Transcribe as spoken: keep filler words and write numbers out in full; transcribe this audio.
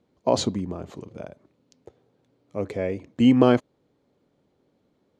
Also be mindful of that. Okay? Be mindful.